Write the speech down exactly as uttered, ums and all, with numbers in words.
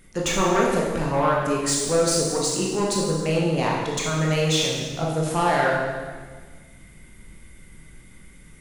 The terrific power of the explosive was equal to the maniac determination of the fire.